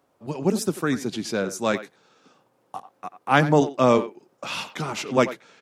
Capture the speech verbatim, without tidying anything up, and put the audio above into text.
what, what is the phrase that she says? Like, I'm a, uh, oh, gosh, like